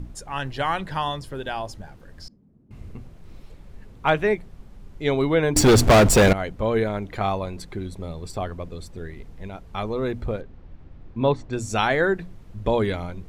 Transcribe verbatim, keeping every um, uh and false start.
on John Collins for the Dallas Mavericks? I think, you know, we went into this pod saying, all right, Bojan, Collins, Kuzma, let's talk about those three. And I, I literally put most desired Bojan,